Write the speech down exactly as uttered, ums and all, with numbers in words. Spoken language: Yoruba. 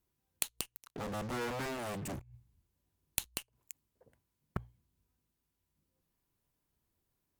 òdòdó olóyin ejò.